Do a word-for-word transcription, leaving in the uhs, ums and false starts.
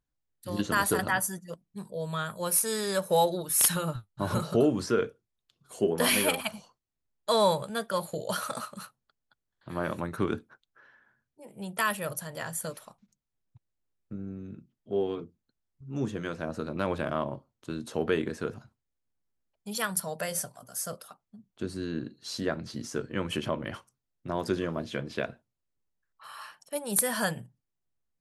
你是什么就大三、大社团？四就，嗯，我吗？我是火舞社，哦，火舞社，火对，吗？那个火哦，那个火。还蛮有蛮酷的。你你大学有参加社团？嗯，我目前没有参加社团，但我想要就是筹备一个社团，你想筹备什么的社团？就是西洋棋社，因为我们学校没有。然后最近又蛮喜欢下的。所以你是很